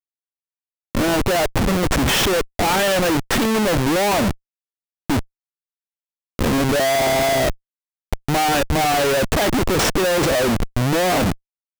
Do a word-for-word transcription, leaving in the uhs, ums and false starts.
And that Timothy said, I am a team of one. And uh, my, my uh, technical skills are none.